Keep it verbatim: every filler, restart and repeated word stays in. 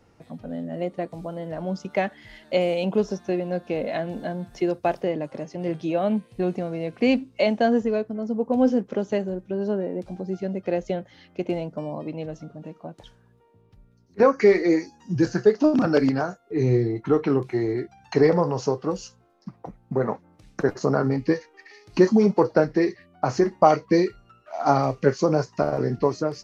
componen la letra, componen la música, eh, incluso estoy viendo que han, han sido parte de la creación del guión del último videoclip. Entonces igual contanos un poco cómo es el proceso, el proceso de, de composición, de creación que tienen como Vinilo cincuenta y cuatro. Creo que eh, desde Efecto Mandarina, eh, creo que lo que creemos nosotros, bueno, personalmente, que es muy importante hacer parte a personas talentosas